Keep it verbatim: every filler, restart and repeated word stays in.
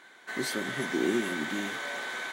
This one here, the A M D